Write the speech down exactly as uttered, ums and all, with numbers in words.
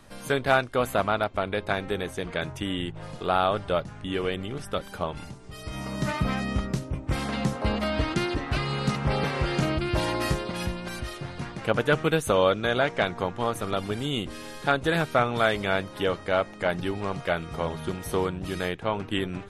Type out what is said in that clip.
ซึ่งท่านก็สามารถรับฟังได้ทางอินเทอร์เน็ตเช่นกันที่ ลาว ดอท วี โอ เอ นิวส์ ดอท คอมข้าพเจ้าพุทธสอนในรายการของพ่อสำหรับมื้อนี้ท่านจะได้ฟังรายงานเกี่ยวกับการอยู่ร่วมกันของชุมชนอยู่ในท้องถิ่น